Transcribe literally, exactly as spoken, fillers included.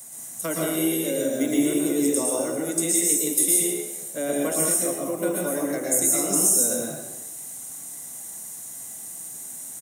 thirty billion U S dollar, which is eighty-three percent of total foreign currency.